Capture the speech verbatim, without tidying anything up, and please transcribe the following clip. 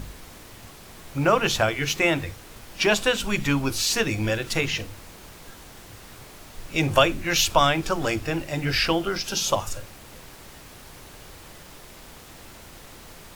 Notice how you're standing, just as we do with sitting meditation. Invite your spine to lengthen and your shoulders to soften.